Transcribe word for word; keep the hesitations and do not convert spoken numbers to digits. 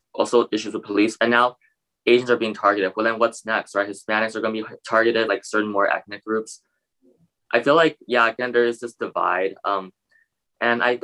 also issues with police. And now Asians are being targeted. Well, then what's next, right? Hispanics are going to be targeted, like certain more ethnic groups. I feel like, yeah, again, there is this divide. Um, and I